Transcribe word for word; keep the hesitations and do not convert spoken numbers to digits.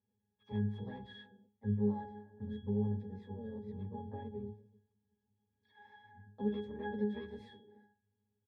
and flesh and blood and was born into this world as a newborn baby. And we need to remember that Jesus